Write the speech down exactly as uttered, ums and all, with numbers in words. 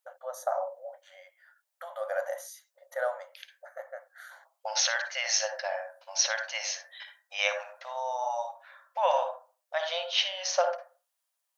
a tua saúde, tudo agradece, literalmente. Com certeza, cara, com certeza. E é muito... Pô, a gente só